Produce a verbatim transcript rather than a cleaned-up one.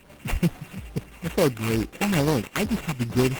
I felt great. Oh my lord, I just have the greatest